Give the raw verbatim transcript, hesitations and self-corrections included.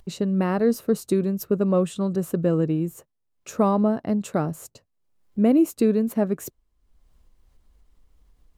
matters for students with emotional disabilities, trauma, and trust. Many students have experienced